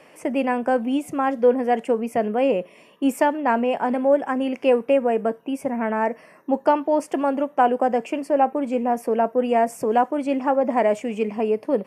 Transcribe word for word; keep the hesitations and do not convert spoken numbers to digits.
दिनांक वीस मार्च दोन हजार चोवीस अन्वये इसम नामे अनमोल अनिल केवटे वय बत्तीस राहणार मुक्काम पोस्ट मंद्रुप तालुका दक्षिण सोलापूर जिल्हा सोलापूर यास सोलापूर जिल्हा व धाराशिव जिल्हा येथून